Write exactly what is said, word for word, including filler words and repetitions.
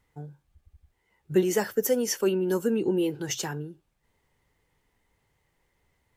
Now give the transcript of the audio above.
Byli zachwyceni swoimi nowymi umiejętnościami.